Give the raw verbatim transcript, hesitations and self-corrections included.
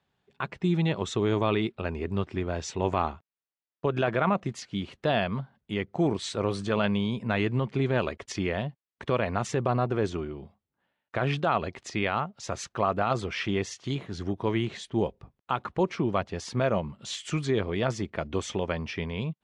Aktívne osvojovali len jednotlivé slová. Podľa gramatických tém je kurz rozdelený na jednotlivé lekcie, ktoré na seba nadväzujú. Každá lekcia sa skladá zo šiestich zvukových stôp. Ak počúvate smerom z cudzieho jazyka do slovenčiny,